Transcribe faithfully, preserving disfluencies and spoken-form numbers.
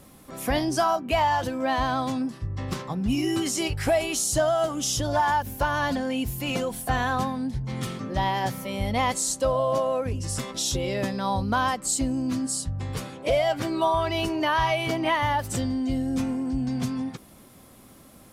Friends all gather round on Music Craze Social. I finally feel found, laughing at stories, sharing all my tunes, every morning, night, and afternoon.